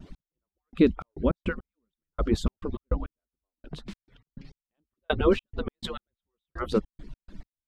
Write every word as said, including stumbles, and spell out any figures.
market our Western viewers may not be so familiar with at the moment. And that notion, the Meizu Index serves as